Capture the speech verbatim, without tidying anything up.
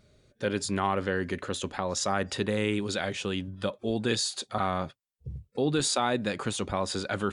that it's not a very good Crystal Palace side. Today was actually the oldest uh, oldest side that Crystal Palace has ever